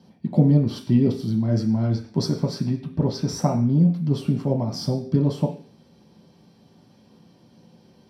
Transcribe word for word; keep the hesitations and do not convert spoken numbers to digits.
E com menos textos e mais imagens, você facilita o processamento da sua informação pela sua